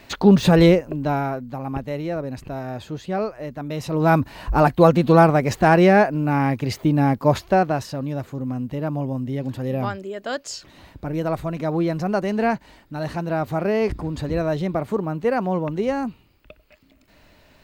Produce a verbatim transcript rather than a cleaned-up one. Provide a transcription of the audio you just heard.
conseller de, de la matèria de benestar social. Eh, també saludam a l'actual titular d'aquesta àrea, na Cristina Costa, de la Unió de Formentera. Molt bon dia, consellera. Bon dia a tots. Per via telefònica avui ens han d'atendre Alejandra Ferrer, consellera de Gent per Formentera. Molt bon dia.